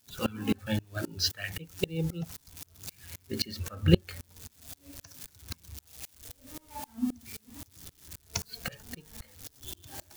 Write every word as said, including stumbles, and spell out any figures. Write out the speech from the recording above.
So I will define one static variable which is public. Static